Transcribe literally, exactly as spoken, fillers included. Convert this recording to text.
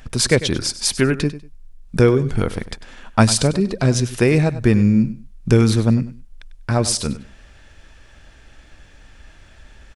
The sketches, spirited though imperfect, I studied as if they had been those of an Houston.